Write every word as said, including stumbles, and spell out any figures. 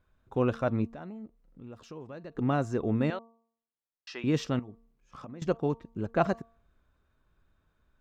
כל אחד מאיתנו לחשוב רגע מה זה אומר שיש לנו חמש דקות לקחת